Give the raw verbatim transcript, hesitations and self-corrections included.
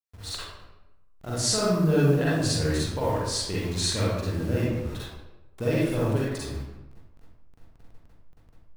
and some known emissaries of Boris being discovered in the neighbourhood, they fell victim